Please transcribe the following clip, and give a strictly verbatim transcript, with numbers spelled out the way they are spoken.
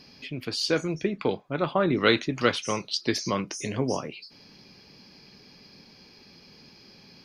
For seven people at a highly rated restaurant this month in Hawaii.